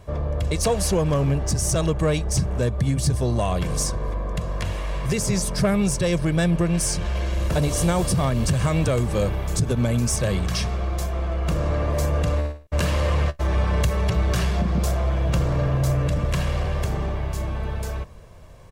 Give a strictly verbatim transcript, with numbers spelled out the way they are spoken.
It's also a moment to celebrate their beautiful lives. This is Trans Day of Remembrance, and it's now time to hand over to the main stage.